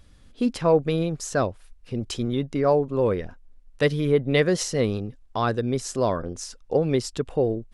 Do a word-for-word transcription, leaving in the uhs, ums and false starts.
He told me himself, continued the old lawyer, that he had never seen either Miss Lawrence or Mister Paul